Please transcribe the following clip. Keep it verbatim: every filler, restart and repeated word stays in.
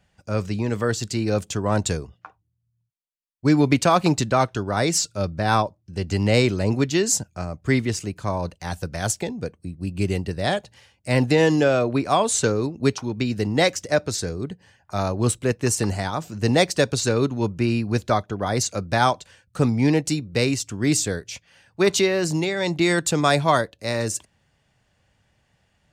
of the University of Toronto. We will be talking to Doctor Rice about the Dene languages, uh, previously called Athabascan, but we, we get into that. And then uh, we also, which will be the next episode, uh, we'll split this in half. The next episode will be with Doctor Rice about community-based research, which is near and dear to my heart as